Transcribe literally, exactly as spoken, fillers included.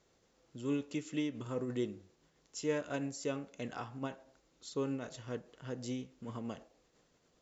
Zulkifli Baharudin, Chia Ann Siang and Ahmad Sonhadji Mohamad.